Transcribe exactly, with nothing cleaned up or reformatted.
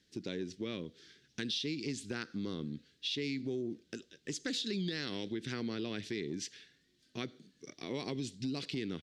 today as well. And she is that mum. She will, especially now with how my life is, I, I was lucky enough